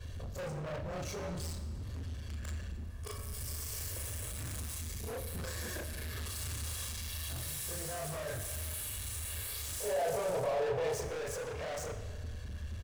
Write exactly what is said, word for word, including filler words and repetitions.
Doesn't like mushrooms. Pretty not hard. Yeah, it's on the body basically, except the acid.